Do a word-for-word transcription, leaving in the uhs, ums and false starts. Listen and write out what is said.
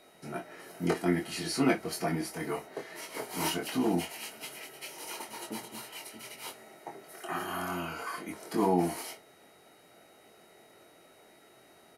Niech tam jakiś rysunek powstanie z tego. Może tu. Ach, i tu.